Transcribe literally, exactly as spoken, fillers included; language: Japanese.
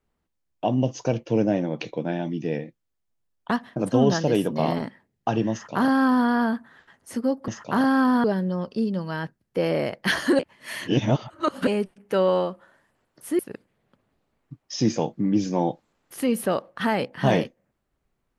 あんま疲れ取れないのが結構悩みで、あ、なんかどうしたらいいそうなんですとかね。ありますか？ああ、すごく、ますか？ああ、あの、いいのがあって、いや、えーっと、水、水素、水の。水素、はい、はい。はい。